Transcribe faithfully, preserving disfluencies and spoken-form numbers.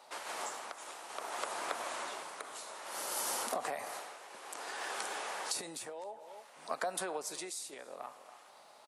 OK， 请求啊，干脆我直接写的啦。